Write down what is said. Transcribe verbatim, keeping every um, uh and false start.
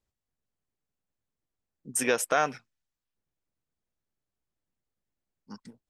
Desgastado? Uhum.